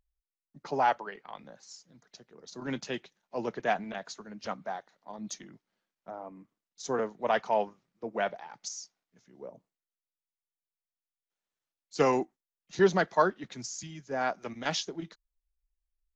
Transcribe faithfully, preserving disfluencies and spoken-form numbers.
collaborate on this in particular. So we're going to take a look at that next. We're going to jump back onto um, sort of what I call the web apps, if you will. So here's my part. You can see that the mesh that we